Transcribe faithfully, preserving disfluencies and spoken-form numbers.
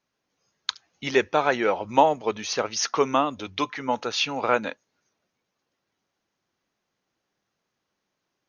Il est par ailleurs membre du Service commun de documentation rennais.